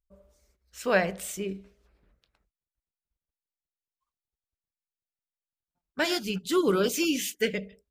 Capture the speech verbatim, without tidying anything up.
Su Etsy. Ma io ti giuro, esiste.